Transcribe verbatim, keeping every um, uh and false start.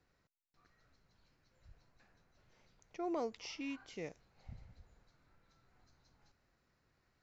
че молчите